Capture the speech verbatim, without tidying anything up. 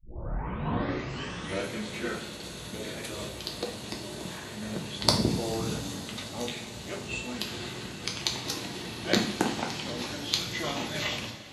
I think sure. Step forward. Okay. Yep. Swing. Okay. So we're going to switch on this.